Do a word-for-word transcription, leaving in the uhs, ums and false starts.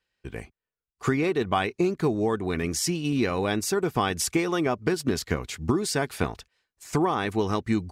today. Created by Inc award-winning C E O and certified scaling-up business coach Bruce Eckfeldt, Thrive will help you